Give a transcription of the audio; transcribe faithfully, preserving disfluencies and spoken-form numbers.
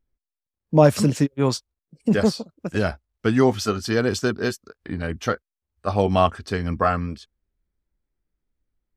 My facility or yours? Yes. Yeah. But your facility, and it's the, it's, you know, tra- the whole marketing and brand